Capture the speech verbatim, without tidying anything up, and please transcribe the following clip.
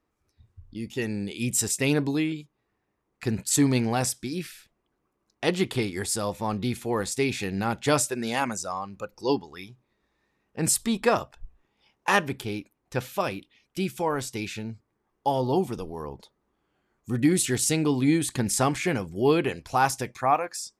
You can eat sustainably, consuming less beef. Educate yourself on deforestation, not just in the Amazon, but globally. And speak up. Advocate to fight deforestation all over the world. Reduce your single-use consumption of wood and plastic products.